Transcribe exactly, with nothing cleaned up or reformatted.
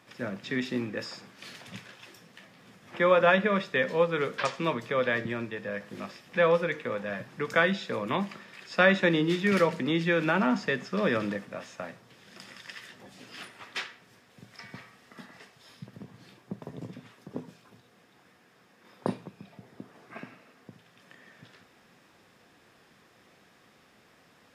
じゃあ中心です。今日は代表して大鶴勝信兄弟に読んでいただきます。では大鶴兄弟、ルカ一章の最初ににじゅうろく、にじゅうなな節を読んでください。